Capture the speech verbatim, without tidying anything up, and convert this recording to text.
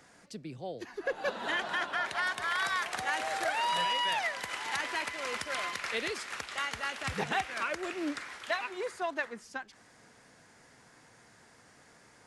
to behold. That's true. That's actually true. It is. That, that's actually that, true. I wouldn't... That, you sold that with such...